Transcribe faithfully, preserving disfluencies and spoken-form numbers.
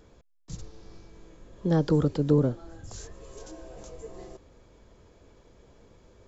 natura ты дура